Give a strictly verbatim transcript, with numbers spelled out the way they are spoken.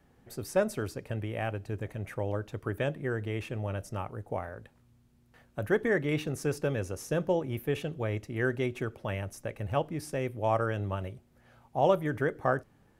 of sensors that can be added to the controller to prevent irrigation when it's not required. A drip irrigation system is a simple, efficient way to irrigate your plants that can help you save water and money. All of your drip parts